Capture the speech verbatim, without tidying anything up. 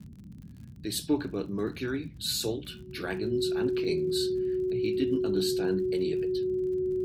They spoke about Mercury, salt, dragons, and kings, but he didn't understand any of it.